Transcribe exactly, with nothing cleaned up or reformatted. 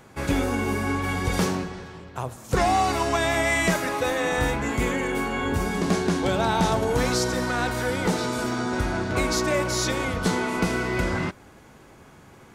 I've thrown away everything to you. Well, I'm wasting my dreams. Each day it seems